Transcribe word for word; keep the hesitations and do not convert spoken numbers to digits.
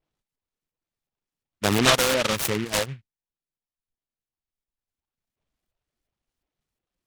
Dame una hora de reseña, ¿eh?